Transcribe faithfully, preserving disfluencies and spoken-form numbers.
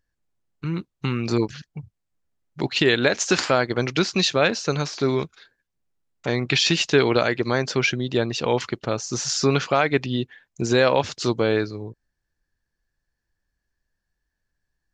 Mm, mm, So, okay, letzte Frage. Wenn du das nicht weißt, dann hast du in Geschichte oder allgemein Social Media nicht aufgepasst. Das ist so eine Frage, die sehr oft so bei so